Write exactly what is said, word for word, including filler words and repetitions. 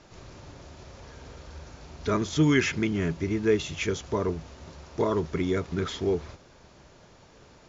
Танцуешь меня, передай сейчас пару, пару приятных слов.